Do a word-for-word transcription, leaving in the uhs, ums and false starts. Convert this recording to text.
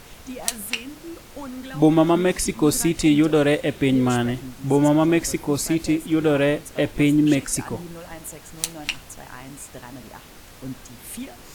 Boma ma Mexico City yudore e piny mane? Boma ma Mexico City yudore e piny Mexico.